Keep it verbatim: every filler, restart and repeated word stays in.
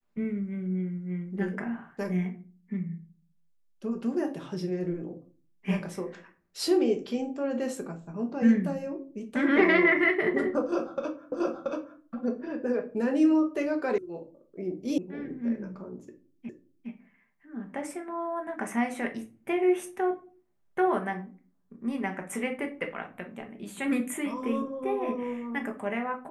うんうんうんうん。なんで、かだね。うん。ど、どうやって始めるの？なんかえ、そう、趣味筋トレですとかさ、本当は言いたいうん。よ。言いたいけど、なんか何も手がかりもいい、いいうんのみたいなうん。感じ。え、でも私もなんか最初行ってる人となんになんか連れてってもらったみたいな。一緒につあいていて、なんかこれは